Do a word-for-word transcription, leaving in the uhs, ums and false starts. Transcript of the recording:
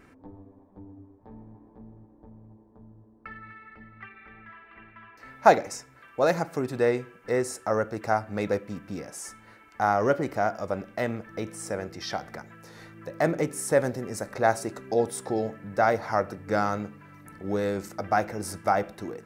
Hi guys, what I have for you today is a replica made by P P S, a replica of an M eight seventy shotgun. The M eight seventy is a classic old-school die-hard gun with a biker's vibe to it.